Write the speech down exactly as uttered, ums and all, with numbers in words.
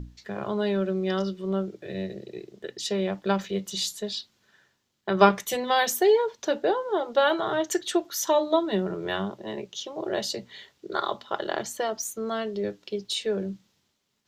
Ona yorum yaz, buna e, şey yap, laf yetiştir. E, vaktin varsa yap tabii ama ben artık çok sallamıyorum ya. Yani kim uğraşacak? Ne yaparlarsa yapsınlar diyor, geçiyorum.